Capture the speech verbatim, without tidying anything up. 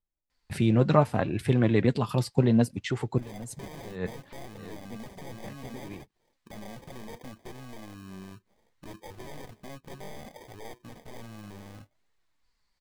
في ندرة، فالفيلم اللي بيطلع خلاص كل الناس بتشوفه، كل الناس بت...